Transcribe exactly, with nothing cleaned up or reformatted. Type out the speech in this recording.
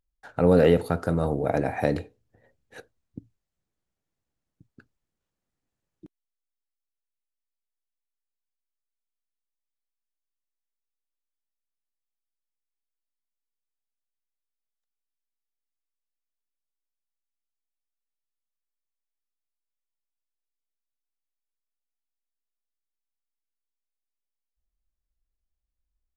الوضع يبقى كما هو على حاله.